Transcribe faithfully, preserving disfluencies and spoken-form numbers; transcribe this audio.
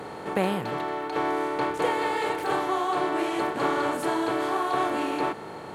Band.